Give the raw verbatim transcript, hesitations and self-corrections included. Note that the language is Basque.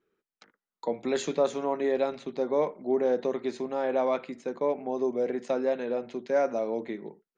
Konplexutasun honi erantzuteko, gure etorkizuna erabakitzeko modu berritzailean erantzutea dagokigu.